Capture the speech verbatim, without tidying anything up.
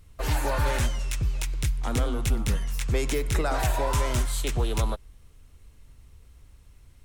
For me, I'm not looking breath. Make it clap for me. Shake for your mama.